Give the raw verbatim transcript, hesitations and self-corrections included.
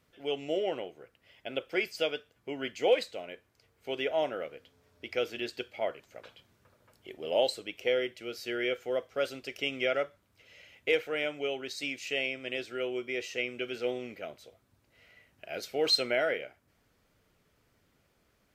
will mourn over it, and the priests of it who rejoiced on it for the honor of it, because it is departed from it. It will also be carried to Assyria for a present to King Jareb. Ephraim will receive shame, and Israel will be ashamed of his own counsel. As for Samaria,